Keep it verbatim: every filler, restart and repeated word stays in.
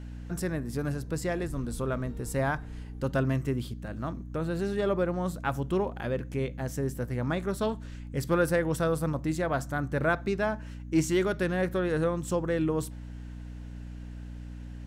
en ediciones especiales donde solamente sea totalmente digital, ¿no? Entonces eso ya lo veremos a futuro, a ver qué hace de estrategia Microsoft. Espero les haya gustado esta noticia bastante rápida, y si llego a tener actualización sobre los